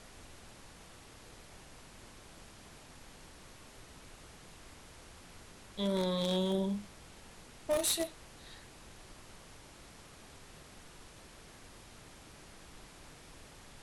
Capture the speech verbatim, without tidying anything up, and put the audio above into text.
Hum, poxa.